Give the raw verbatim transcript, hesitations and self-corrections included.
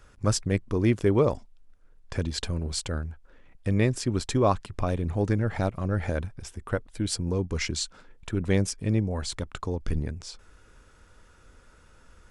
Must make believe they will." Teddy's tone was stern, and Nancy was too occupied in holding her hat on her head as they crept through some low bushes to advance any more skeptical opinions.